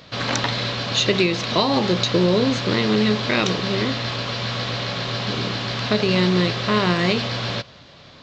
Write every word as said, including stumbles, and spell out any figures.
Should use all the tools, but I wouldn't have a problem here. Putty on my eye.